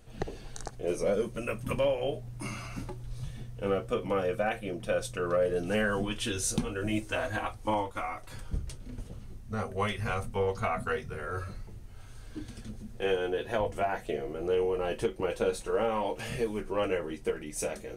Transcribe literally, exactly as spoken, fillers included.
is I opened up the bowl and I put my vacuum tester right in there, which is underneath that half ball cock, that white half ball cock right there, and it held vacuum. And then when I took my tester out, it would run every thirty seconds.